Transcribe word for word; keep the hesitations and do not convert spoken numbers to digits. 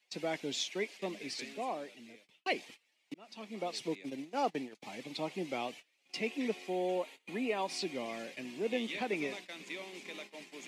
tobacco straight from a cigar in their pipe. I'm not talking about smoking the nub in your pipe. I'm talking about taking the full three-ounce cigar and ribbon cutting it